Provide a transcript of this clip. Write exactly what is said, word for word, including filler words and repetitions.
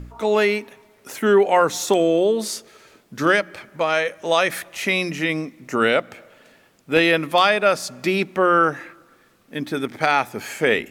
percolate through our souls, drip by life-changing drip. They invite us deeper into the path of faith.